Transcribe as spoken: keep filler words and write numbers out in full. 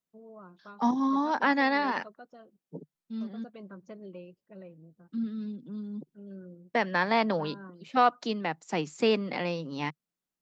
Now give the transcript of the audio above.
พวกปลาอ๋อ แต่ถ้าเป็อันนั้เส้นนน่ะ เล็กเขาก็จะ อืเขาก็ม ๆ จะเป็นตำเส้นเล็ก อะไรอย่างงี้เปล่า? อืม อืม อืม แบบนั้นแหละ หนู ใช่ ชอบกินแบบใส่เส้น อะไรอย่างเงี้ย